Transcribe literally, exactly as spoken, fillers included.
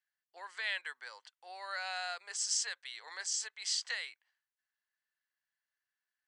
or Vanderbilt, or uh, Mississippi, or Mississippi State.